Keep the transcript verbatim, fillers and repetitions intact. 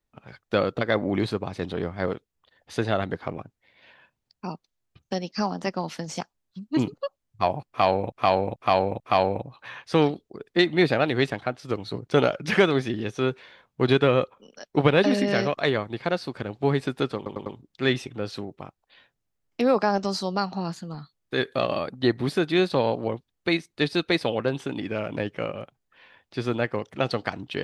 的大概五六十八线左右，还有剩下的还没看完。好，等你看完再跟我分享。嗯，好，好，好，好，好。So，诶，没有想到你会想看这种书，真的，这个东西也是，我觉得我本来就心想说，呃，哎呦，你看的书可能不会是这种类型的书吧？因为我刚刚都说漫画是吗？对，呃，也不是，就是说我被，就是被说我认识你的那个，就是那个那种感觉。